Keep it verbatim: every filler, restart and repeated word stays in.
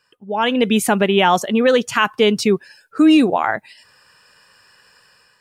wanting to be somebody else, and you really tapped into who you are.